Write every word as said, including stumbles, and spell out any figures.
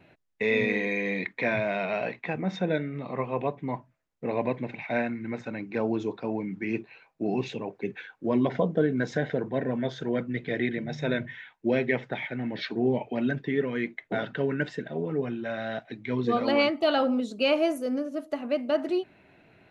مم. إيه ك كمثلا رغباتنا رغباتنا في الحياة، ان مثلا اتجوز واكون بيت واسرة وكده، ولا افضل ان اسافر بره مصر وابني كاريري مثلا واجي افتح هنا مشروع؟ ولا انت ايه رأيك، اكون نفسي الاول ولا اتجوز والله الاول؟ انت لو مش جاهز ان انت تفتح بيت بدري،